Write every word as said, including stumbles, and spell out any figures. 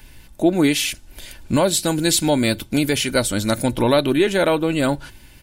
como este, nós estamos nesse momento com investigações na Controladoria Geral da União